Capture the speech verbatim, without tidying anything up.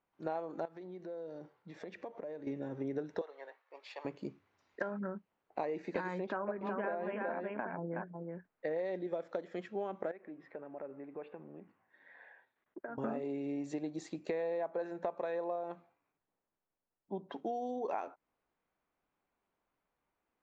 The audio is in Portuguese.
Na, na avenida, de frente pra praia ali, na avenida Litorânea, né? Que a gente chama aqui. Aham. Uhum. Aí fica de ah, frente então pra ele já praia, vem praia, praia, praia. praia. É, ele vai ficar de frente pra uma praia, que ele disse que a namorada dele gosta muito. Uhum. Mas ele disse que quer apresentar pra ela o, o, a,